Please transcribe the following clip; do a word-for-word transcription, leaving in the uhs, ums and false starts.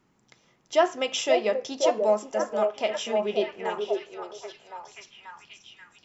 Just make sure your teacher boss does not catch you with it now.